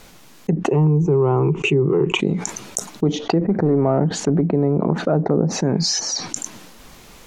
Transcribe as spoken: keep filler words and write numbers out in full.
It ends around puberty, which typically marks the beginning of adolescence.